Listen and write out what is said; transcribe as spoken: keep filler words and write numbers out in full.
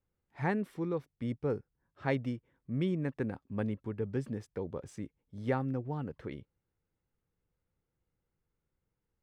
Handful of people ꯍꯥꯏꯗꯤ ꯃꯤ ꯅꯠꯇꯅ ꯃꯅꯤꯄꯨꯔꯗ ꯕꯤꯖꯤꯅꯦꯁ ꯇꯧꯕ ꯑꯁꯤ ꯌꯥꯝꯅ ꯋꯥꯅ ꯊꯣꯛꯏ꯫